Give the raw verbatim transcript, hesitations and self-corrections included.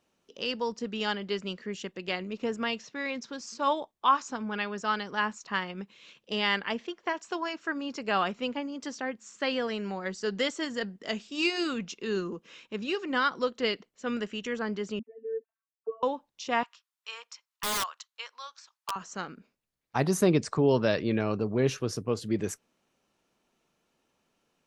able to be on a Disney cruise ship again because my experience was so awesome when I was on it last time. And I think that's the way for me to go. I think I need to start sailing more. So this is a, a huge ooh. If you've not looked at some of the features on Disney, go check it out. It looks awesome. I just think it's cool that, you know, the Wish was supposed to be this